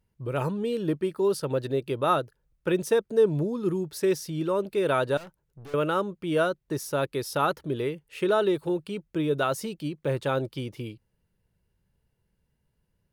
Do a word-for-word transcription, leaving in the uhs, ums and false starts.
ब्राह्मी लिपि को समझने के बाद, प्रिंसेप ने मूल रूप से सीलोन के राजा देवनमपिया तिस्सा के साथ मिले शिलालेखों की प्रियदासी की पहचान की थी।